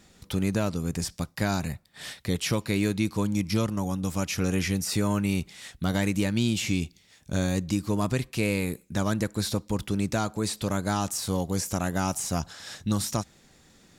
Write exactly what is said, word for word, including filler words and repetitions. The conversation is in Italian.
Opportunità dovete spaccare, che è ciò che io dico ogni giorno quando faccio le recensioni magari di amici. Eh, dico, ma perché davanti a questa opportunità questo ragazzo o questa ragazza non sta